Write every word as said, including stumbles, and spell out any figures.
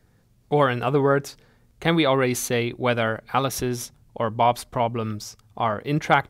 Or in other words, can we already say whether Alice's or Bob's problems are intractable